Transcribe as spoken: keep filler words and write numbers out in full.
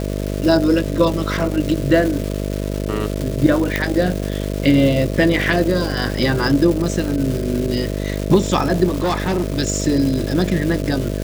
لا بيقول لك الجو هناك حر جدا، دي اول حاجه. آه، تاني حاجه يعني عندهم مثلا، بصوا على قد ما الجو حر بس الاماكن هناك جامده.